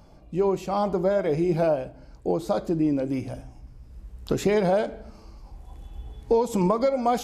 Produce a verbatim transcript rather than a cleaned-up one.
जो शांत बह रही है वो सच दी नदी है। तो शेर है, उस मगरमच्छ